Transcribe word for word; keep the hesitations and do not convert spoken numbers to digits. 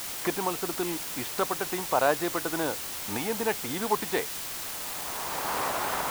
Cricket മത്സരത്തിൽ ഇഷ്ടപ്പെട്ട team പരാജയപ്പെട്ടതിന് നീ എന്തിനാ ടി വി പൊട്ടിച്ചേ?